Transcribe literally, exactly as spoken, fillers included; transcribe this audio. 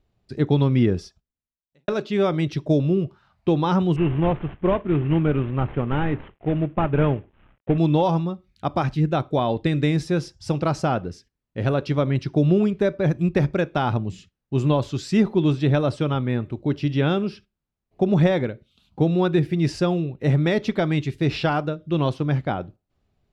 economias. É relativamente comum tomarmos os nossos próprios números nacionais como padrão, como norma a partir da qual tendências são traçadas. É relativamente comum interpre- interpretarmos os nossos círculos de relacionamento cotidianos como regra, como uma definição hermeticamente fechada do nosso mercado.